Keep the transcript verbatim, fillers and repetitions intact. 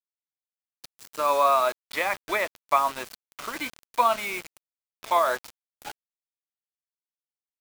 So, uh, Jack Witt found this pretty funny part